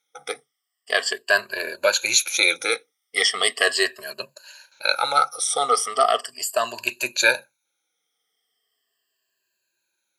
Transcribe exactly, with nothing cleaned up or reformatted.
Gerçekten başka hiçbir şehirde yaşamayı tercih etmiyordum. Ama sonrasında artık İstanbul gittikçe